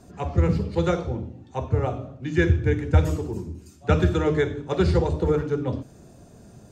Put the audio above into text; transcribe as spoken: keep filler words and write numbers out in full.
আপনারা সজাগ হন, আপনারা নিজেদেরকে জাগ্রত করুন জাতির জনকের আদর্শ বাস্তবায়নের জন্য।